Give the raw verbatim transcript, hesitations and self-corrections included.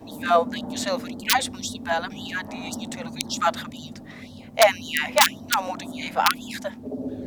Wel dat je zelf voor die kruismoesten bellen, maar ja, die is natuurlijk in een zwart gebied. En ja, ja, nou moet ik je even aanrichten.